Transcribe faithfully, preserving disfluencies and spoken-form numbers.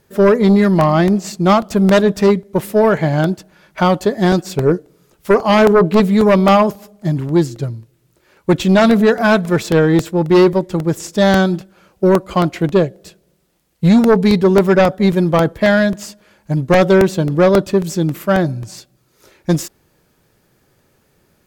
For in your minds, not to meditate beforehand how to answer, for I will give you a mouth and wisdom, which none of your adversaries will be able to withstand or contradict. You will be delivered up even by parents and brothers and relatives and friends. And